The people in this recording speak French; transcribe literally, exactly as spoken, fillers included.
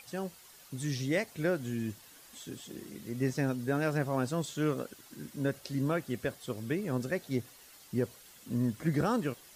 du GIEC, là, du, sur, sur, les dernières informations sur notre climat qui est perturbé, on dirait qu'il y a une plus grande